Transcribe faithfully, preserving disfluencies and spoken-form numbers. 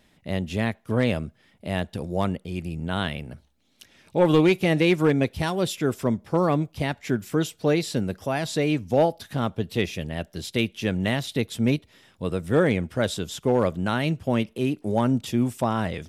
and Jack Graham at one eighty-nine. Over the weekend, Avery McAllister from Perham captured first place in the Class A vault competition at the state gymnastics meet with a very impressive score of nine point eight one two five.